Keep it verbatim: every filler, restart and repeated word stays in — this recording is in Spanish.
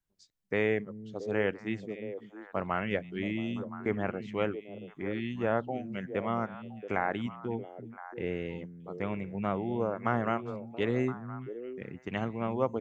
Te- me puse a hacer ejercicio. Bueno, hermano, ya estoy que me resuelvo. Estoy ya con el tema clarito, eh, no tengo ninguna duda. Además, hermano, si quieres eh, y tienes alguna duda, pues